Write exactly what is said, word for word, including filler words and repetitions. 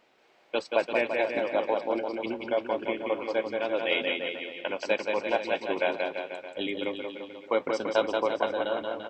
Los patriarcas neocapuanos y nunca podrían conocer nada de ella, a no ser por la escritura. El libro fue presentado por Ana